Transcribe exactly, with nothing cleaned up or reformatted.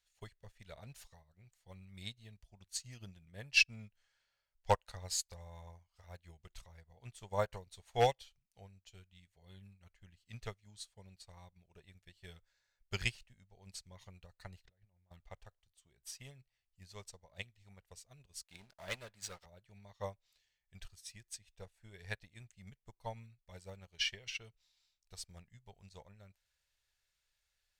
furchtbar viele Anfragen von medienproduzierenden Menschen, Podcaster, Radiobetreiber und so weiter und so fort. Und äh, die wollen natürlich Interviews von uns haben oder irgendwelche Berichte über uns machen. Da kann ich gleich noch mal ein paar Takte zu erzählen. Hier soll es aber eigentlich um etwas anderes gehen. Einer dieser Radiomacher interessiert sich dafür. Er hätte irgendwie mitbekommen bei seiner Recherche, dass man über unser Online